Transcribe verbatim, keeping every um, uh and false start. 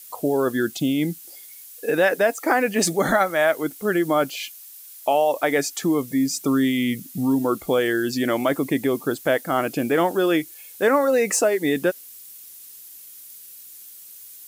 core of your team. That that's kind of just where I'm at with pretty much all, I guess, two of these three rumored players. You know, Michael Kidd-Gilchrist, Pat Connaughton. They don't really, they don't really excite me. It does.